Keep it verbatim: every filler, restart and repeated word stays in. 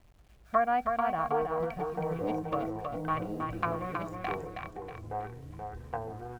Heart I caught out because your whisper, money, power, respect.